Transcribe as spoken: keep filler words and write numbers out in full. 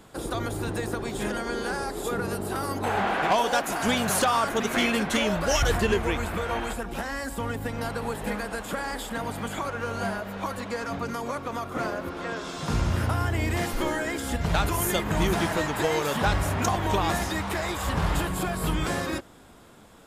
Oh, that's a green start for the fielding team. What a delivery. Only thing I do is pick out the trash. Now it's much harder to laugh, hard to get up and then work on my craft. I need inspiration. That's a beauty from the bowler. That's top class.